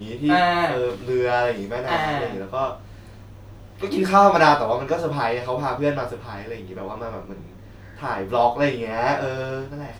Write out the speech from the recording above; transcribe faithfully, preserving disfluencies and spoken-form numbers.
ที่เออเรืออะไรอย่างงี้แม่น้ำอะไรอย่างงี้แล้วก็ก็กินข้าวธรรมดาแต่ว่ามันก็เซอร์ไพรส์เขาพาเพื่อนมาเซอร์ไพรส์อะไรอย่างงี้แบบว่ามาแบบเหมือนถ่ายบล็อกอะไรอย่างเงี้ยเออนั่นแหละ